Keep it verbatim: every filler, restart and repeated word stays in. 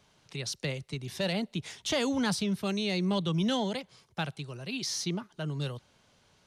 aspetti differenti. C'è una sinfonia in modo minore, particolarissima, la numero